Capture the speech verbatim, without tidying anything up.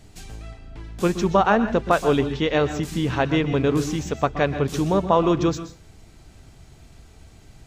Percubaan tepat oleh K L City hadir menerusi sepakan percuma Paulo José